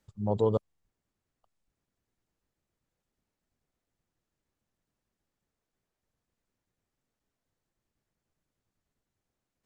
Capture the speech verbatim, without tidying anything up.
في الموضوع ده.